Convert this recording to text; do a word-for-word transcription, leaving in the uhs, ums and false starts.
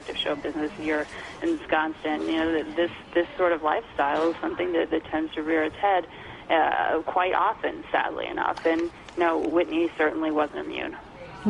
show business, you're ensconced in. You know, this this sort of lifestyle is something that, that tends to rear its head uh, quite often, sadly enough. And, you know, Whitney certainly wasn't immune.